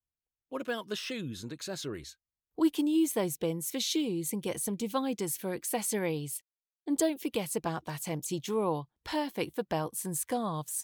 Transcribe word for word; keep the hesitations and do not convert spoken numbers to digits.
What about the shoes and accessories? We can use those bins for shoes and get some dividers for accessories. And don't forget about that empty drawer, perfect for belts and scarves.